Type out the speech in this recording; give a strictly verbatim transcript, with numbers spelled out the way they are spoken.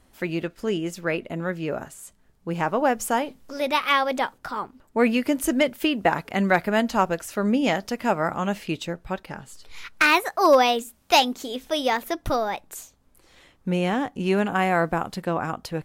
for you to please rate and review us. We have a website, glitter hour dot com, where you can submit feedback and recommend topics for Mia to cover on a future podcast. As always, thank you for your support. Mia, you and I are about to go out to a